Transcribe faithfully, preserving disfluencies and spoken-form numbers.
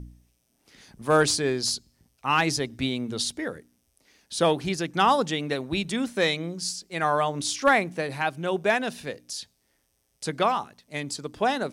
versus Isaac being the Spirit. So he's acknowledging that we do things in our own strength that have no benefit to God and to the plan of